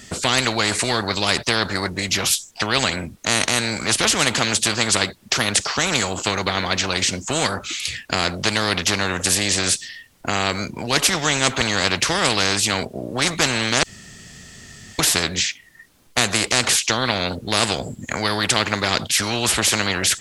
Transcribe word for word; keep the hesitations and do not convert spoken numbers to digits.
find a way forward with light therapy would be just thrilling. And, and especially when it comes to things like transcranial photobiomodulation for uh, the neurodegenerative diseases. Um, what you bring up in your editorial is, you know, we've been measuring dosage at the external level, where we're talking about joules per centimeter squared.